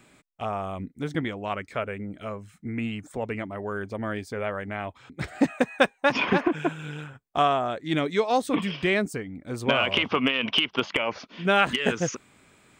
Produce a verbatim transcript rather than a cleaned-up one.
Um, there's going to be a lot of cutting of me flubbing up my words. I'm already saying that right now. uh, you know, you also do dancing as well. No, keep them in. Keep the scuff. Nah. Yes.